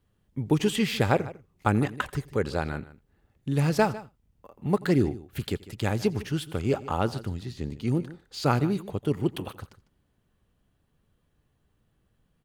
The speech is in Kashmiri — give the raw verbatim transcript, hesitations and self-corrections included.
بہٕ چھس یہ شہر پننہ اتھٕکۍ پٲٹھۍ زانان، لہذا مہ کٔرِو فکر تکیاز بہٕ چھس تۄہہ از تہنٛزِ زندگی ہنٛد ساروٕے کھۄتہٕ رُت وقت۔